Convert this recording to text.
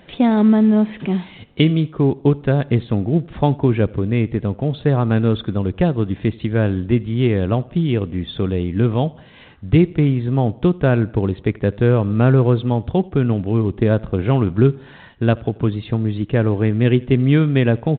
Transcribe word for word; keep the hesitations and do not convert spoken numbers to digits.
Pierre Manosque. Emiko Ota et son groupe franco-japonais étaient en concert à Manosque dans le cadre du festival dédié à l'Empire du Soleil Levant. Dépaysement total pour les spectateurs, malheureusement trop peu nombreux au théâtre Jean le Bleu. La proposition musicale aurait mérité mieux, mais la concurrence